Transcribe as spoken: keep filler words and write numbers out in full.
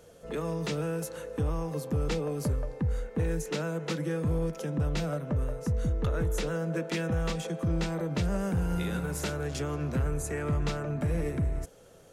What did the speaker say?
Yolg'iz, yolg'iz bir o'zim eslab birga o'tgan damlarimiz qaytsan deb yana o'sha kunlarimiz yana seni jondan sevaman deb